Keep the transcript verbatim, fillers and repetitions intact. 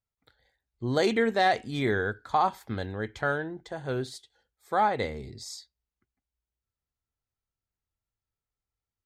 Later that year, Kaufman returned to host Fridays.